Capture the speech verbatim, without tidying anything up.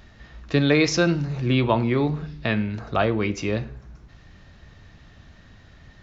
Finlayson Lee Wung Yew and Lai Weijie